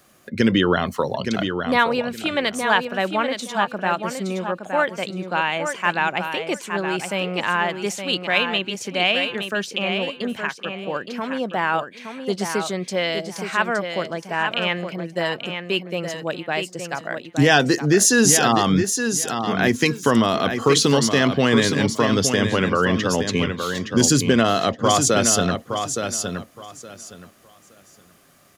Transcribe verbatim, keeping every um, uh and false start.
going to be around for a long time. Going to be around. Now we have a few minutes left, but I wanted to talk about this new report that you guys have out. I think it's releasing uh, this week, right? Maybe today. Your first annual impact report. Tell me about the decision to to have a report like that and kind of the big things of what you guys discovered. Yeah, this is um, this is I think from a personal standpoint and from the standpoint of our internal team, this has been a process and a process and a process and a